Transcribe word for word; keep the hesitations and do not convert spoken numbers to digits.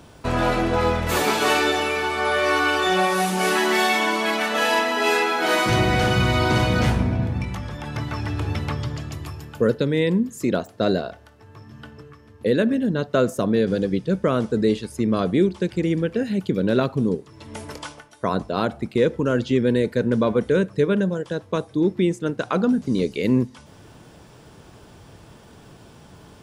ප්‍රථමයෙන් සිරස්තල. එළඹෙන නත්තල් සමය වන විට ප්‍රාන්ත දේශ සීමා විවෘත කිරීමට හැකිවන ලකුණු. ප්‍රාන්ත ආර්ථිකය පුනර්ජීවනය කරන බවට තෙවන වරටත් පත් වූ ක්වීන්ස්ලන්ත අගමැතිනියගෙන්